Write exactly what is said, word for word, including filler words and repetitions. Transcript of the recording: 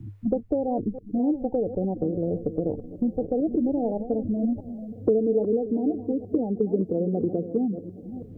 Doctora, me da un poco de pena pedirle esto, pero me importaría primero lavarse las manos, pero me lavé las manos justo antes de entrar en la habitación.